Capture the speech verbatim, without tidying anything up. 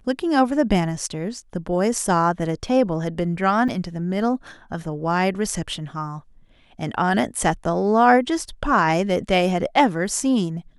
Looking over the banisters, the boys saw that a table had been drawn into the middle of the wide reception hall, and on it sat the largest pie that they had ever seen.